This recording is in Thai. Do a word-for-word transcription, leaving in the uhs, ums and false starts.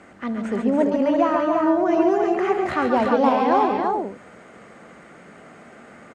อ่านหนังสือที่วันนี้เลยยาวรู้ไหมเรื่องนี้กลายเป็นข่าวใหญ่ไปแล้ว